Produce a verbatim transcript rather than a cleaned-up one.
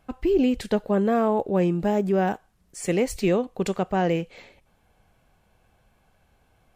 Pili tutakuwa nao waimbaji wa Celestial kutoka pale